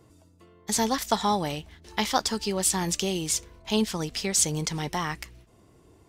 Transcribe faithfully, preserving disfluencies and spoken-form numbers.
As I left the hallway, I felt Tokiwa-san's gaze painfully piercing into my back.